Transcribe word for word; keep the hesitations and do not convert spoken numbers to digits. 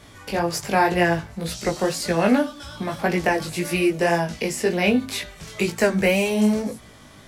que a Austrália nos proporciona, uma qualidade de vida excelente e também